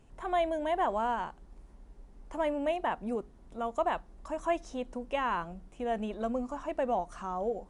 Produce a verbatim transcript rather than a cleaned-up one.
ทำไมมึงไม่แบบว่าทำไมมึงไม่แบบหยุดเราก็แบบค่อยๆคิดทุกอย่างทีละนิดแล้วมึงค่อยๆไปบอกเขา